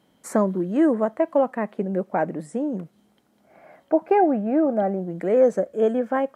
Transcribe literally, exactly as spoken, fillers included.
do you, vou até colocar aqui no meu quadrozinho, porque o you na língua inglesa, ele vai